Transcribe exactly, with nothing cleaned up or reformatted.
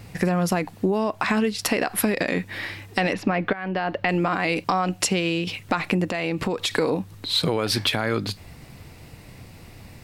because everyone's like, what, how did you take that photo? And it's my granddad and my auntie back in the day in Portugal. So as a child,